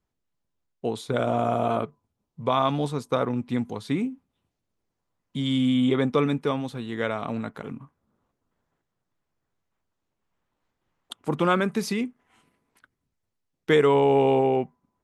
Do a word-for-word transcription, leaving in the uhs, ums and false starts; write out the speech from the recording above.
O sea, vamos a estar un tiempo así y eventualmente vamos a llegar a, a una calma. Afortunadamente sí, pero